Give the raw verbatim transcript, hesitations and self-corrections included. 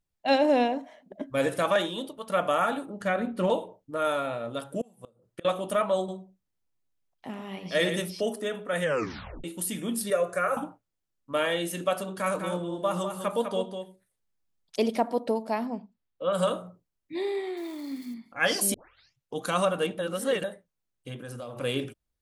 Aham. Mas ele tava indo pro trabalho, um cara entrou na, na curva pela contramão. Ai, Aí ele teve gente. pouco tempo para reagir. Ele conseguiu desviar o carro, mas ele bateu no carro no, no barranco e capotou. Ele capotou o carro? Aham. Aí assim, Gente. o carro era da empresa dele, né? Que a empresa dava pra ele.